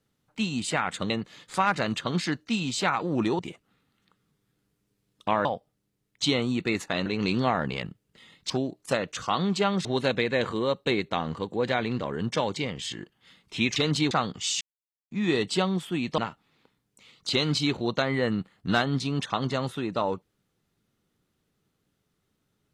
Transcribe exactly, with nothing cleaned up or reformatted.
地下城边发展成是地下物流点。二号建议被采零零二年初在长江湖在北戴河被党和国家领导人召见时，提前期上越江隧道，钱其虎担任南京长江隧道